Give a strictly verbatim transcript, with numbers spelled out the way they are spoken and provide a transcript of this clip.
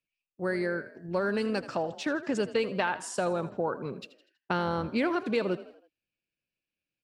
where you're learning the culture, because I think that's so important. Um, you don't have to be able to